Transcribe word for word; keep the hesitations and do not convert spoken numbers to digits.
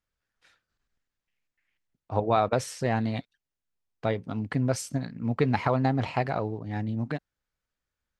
هو بس يعني، طيب ممكن بس ممكن نحاول نعمل حاجة، او يعني ممكن